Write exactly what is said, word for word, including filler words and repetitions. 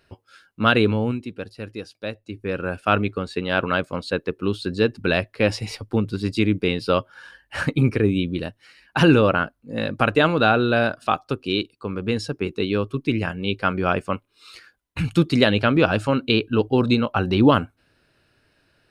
mari e monti per certi aspetti per farmi consegnare un iPhone sette Plus Jet Black, se appunto se ci ripenso incredibile. Allora, eh, partiamo dal fatto che, come ben sapete, io tutti gli anni cambio iPhone. Tutti gli anni cambio iPhone e lo ordino al day one.